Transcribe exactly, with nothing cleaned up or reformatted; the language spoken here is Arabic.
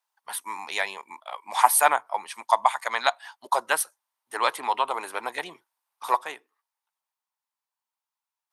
بس م يعني م محسّنة أو مش مقبّحة كمان لأ، مُقدّسة. دلوقتي الموضوع ده بالنسبة لنا جريمة أخلاقية.